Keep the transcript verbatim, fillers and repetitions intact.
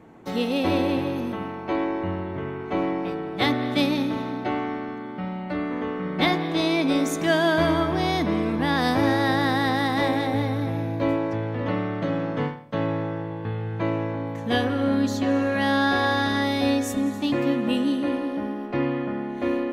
Yeah, and nothing, nothing is going right. Close your eyes and think of me.